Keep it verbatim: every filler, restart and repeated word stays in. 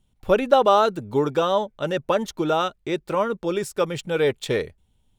ફરીદાબાદ, ગુડગાંવ અને પંચકુલા એ ત્રણ police commissionerate છે.